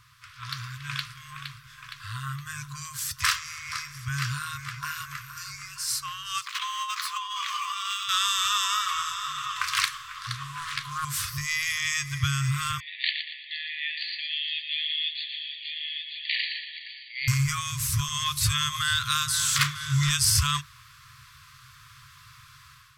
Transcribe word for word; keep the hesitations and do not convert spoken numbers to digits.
یا فاطمه از سوی سم